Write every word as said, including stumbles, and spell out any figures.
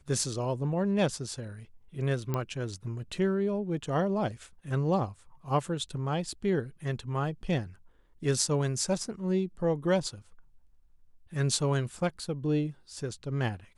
This is all the more necessary, inasmuch as the material which our life and love offers to my spirit and to my pen is so incessantly progressive and so inflexibly systematic.